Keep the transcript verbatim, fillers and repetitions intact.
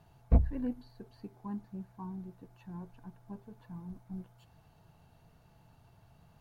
Phillips subsequently founded a church at Watertown on the Ch.